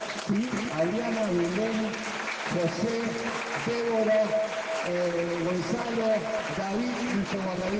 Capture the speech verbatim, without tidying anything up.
y Adriana, Belén, José, Débora, eh, Gonzalo, David y David.